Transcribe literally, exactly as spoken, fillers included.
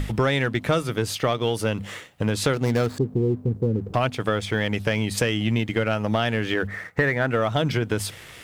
brainer because of his struggles, and and there's certainly no situation for any controversy or anything. You say you need to go down the minors, you're hitting under one hundred this